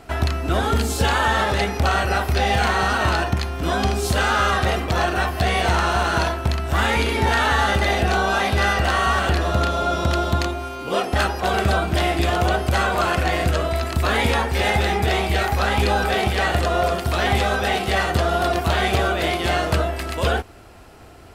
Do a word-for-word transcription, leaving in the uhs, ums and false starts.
Non saben parrafear, non saben parrafear. Ay, lalero, ay, lalalo. Volta por lo medio, volta o arredo. Fallo que ven bella, fallo bellador, fallo bellador, fallo bellador.